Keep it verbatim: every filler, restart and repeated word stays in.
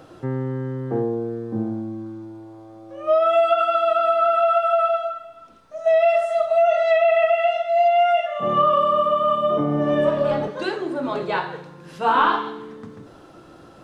Il y a deux mouvements. Il y a va